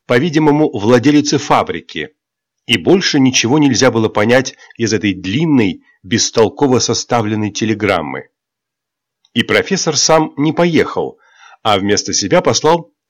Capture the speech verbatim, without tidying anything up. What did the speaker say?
по-видимому, владелицы фабрики, и больше ничего нельзя было понять из этой длинной, бестолково составленной телеграммы. И профессор сам не поехал, а вместо себя послал